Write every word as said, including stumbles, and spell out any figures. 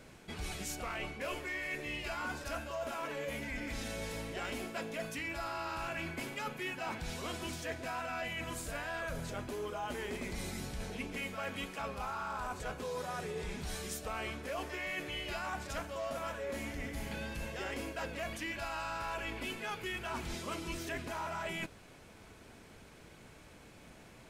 Está em meu D N A te adorarei. E ainda que tirarem minha vida, quando chegar aí no céu te adorarei. Ninguém vai me calar, te adorarei. Está em meu D N A te adorarei. E ainda que tirarem minha vida, quando chegar aí